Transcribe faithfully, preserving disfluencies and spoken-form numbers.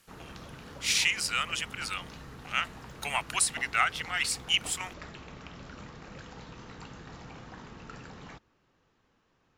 X anos de prisão, né? Com a possibilidade mais Y